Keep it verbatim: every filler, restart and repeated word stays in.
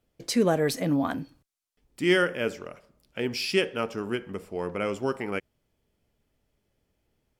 Two letters in one. Dear Ezra, I am shit not to have written before, but I was working like